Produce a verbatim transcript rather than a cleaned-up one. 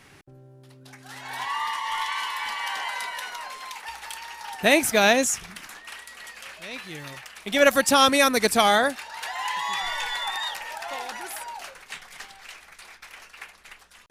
Thanks, guys. Thank you. And give it up for Tommy on the guitar.